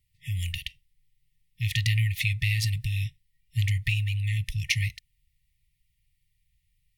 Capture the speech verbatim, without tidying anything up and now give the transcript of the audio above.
I wondered. After dinner and a few beers in a bar, under a beaming male portrait.